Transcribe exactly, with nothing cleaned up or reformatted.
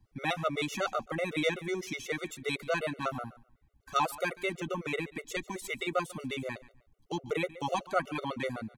ਮੈਂ ਹਮੇਸ਼ਾ ਆਪਣੇ ਰੀਅਰ ਵਿਊ ਸ਼ੀਸ਼ੇ ਵਿੱਚ ਦੇਖਦਾ ਰਹਿੰਦਾ ਹਾਂ, ਖਾਸ ਕਰਕੇ ਜਦੋਂ ਮੇਰੇ ਪਿੱਛੇ ਕੋਈ ਸਿਟੀ ਬੱਸ ਹੁੰਦੀ ਹੈ। ਉਹ ਬ੍ਰੇਕ ਬਹੁਤ ਘੱਟ ਲਗਾਉਂਦੇ ਹਨ।